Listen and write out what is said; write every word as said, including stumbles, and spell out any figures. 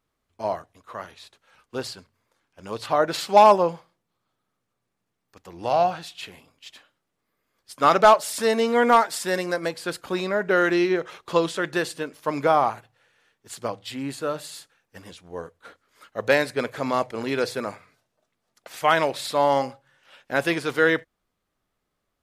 are in Christ. Listen, I know it's hard to swallow, but the law has changed. It's not about sinning or not sinning that makes us clean or dirty or close or distant from God. It's about Jesus and his work. Our band's going to come up and lead us in a final song, and I think it's a very